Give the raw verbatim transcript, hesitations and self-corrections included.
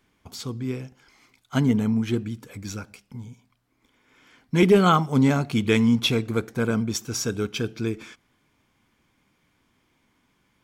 v sobě ani nemůže být exaktní. Nejde nám o nějaký deníček, ve kterém byste se dočetli,